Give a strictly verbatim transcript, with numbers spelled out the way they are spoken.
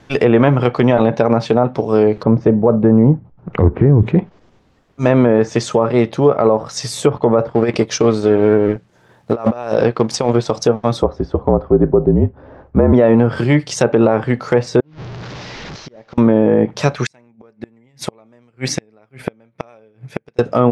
Elle est même reconnue à l'international pour euh, comme ses boîtes de nuit. Ok, ok. Même euh, ses soirées et tout. Alors c'est sûr qu'on va trouver quelque chose euh, là-bas. Euh, comme si on veut sortir un soir, c'est sûr qu'on va trouver des boîtes de nuit. Même il y a une rue qui s'appelle la rue Crescent, qui a comme euh, quatre ou cinq boîtes de nuit. Sur la même rue, c'est, la rue fait même pas, euh, fait peut-être un